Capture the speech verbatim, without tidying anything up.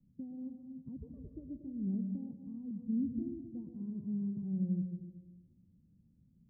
So I think I'm still the same Nilsa. I do think that I am a